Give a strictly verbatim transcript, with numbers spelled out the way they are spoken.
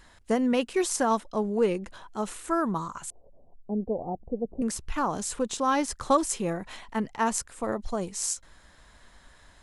Then make yourself a wig of fir moss, and go up to the king's palace, which lies close here, and ask for a place.